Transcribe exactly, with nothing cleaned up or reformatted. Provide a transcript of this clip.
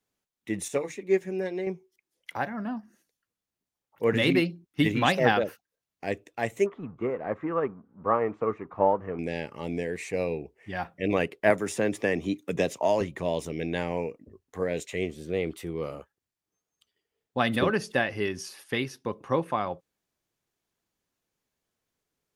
Did Solskjaer give him that name? I don't know. Or maybe he, he might have. That? I I think he did. I feel like Brian Solskjaer called him that on their show. Yeah. And like ever since then, he that's all he calls him. And now Perez changed his name to uh Well, I to, noticed that his Facebook profile